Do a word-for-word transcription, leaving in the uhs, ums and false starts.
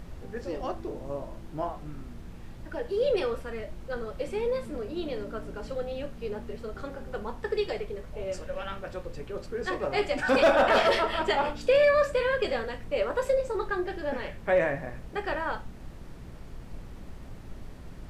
別にあとはまあ、うん、だからいいねをされあの エスエヌエス のいいねの数が承認欲求になってる人の感覚が全く理解できなくて、それはなんかちょっと敵を作りそうだな。じゃあ否定をしてるわけではなくて私にその感覚がない。はいはいはい。だから